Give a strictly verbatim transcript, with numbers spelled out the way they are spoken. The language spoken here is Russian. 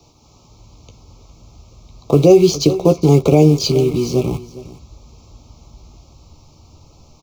Куда ввести код на экране телевизора?